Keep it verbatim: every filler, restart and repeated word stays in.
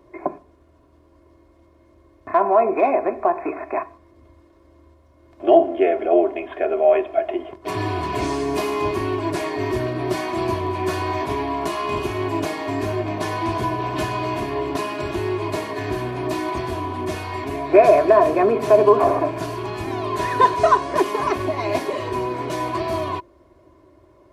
Han var en jävel på att fiska. Någon jävla ordning ska det vara i ett parti. Jävlar, jag missade bussen.